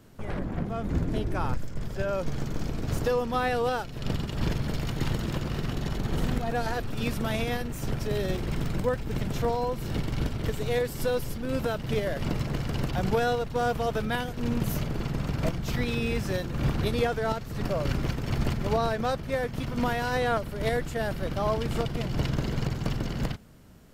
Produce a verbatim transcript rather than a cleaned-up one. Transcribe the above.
Above takeoff, so still a mile up. I don't have to use my hands to work the controls because the air is so smooth up here. I'm well above all the mountains and trees and any other obstacles. But while I'm up here, I'm keeping my eye out for air traffic, always looking.